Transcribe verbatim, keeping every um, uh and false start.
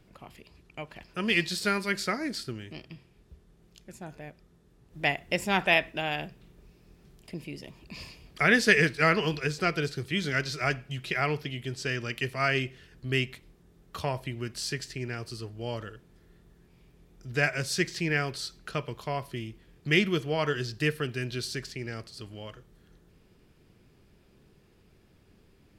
coffee. Okay. I mean, it just sounds like science to me. Mm-mm. It's not that bad. It's not that uh, confusing. I didn't say it, I don't. It's not that it's confusing. I just I you can I don't think you can say like if I make coffee with sixteen ounces of water, that a sixteen ounce cup of coffee made with water is different than just sixteen ounces of water.